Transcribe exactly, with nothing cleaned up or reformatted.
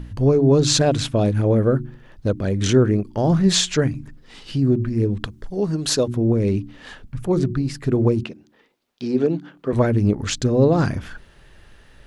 The boy was satisfied, however, that by exerting all his strength, he would be able to pull himself away before the beast could awaken, even providing it were still alive.